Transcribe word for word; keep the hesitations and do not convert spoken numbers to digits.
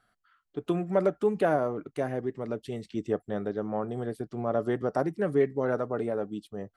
तो तुम मतलब तुम क्या क्या हैबिट मतलब चेंज की थी अपने अंदर, जब मॉर्निंग में जैसे तुम्हारा वेट बता रही थी ना, वेट बहुत ज्यादा बढ़ गया था बीच में,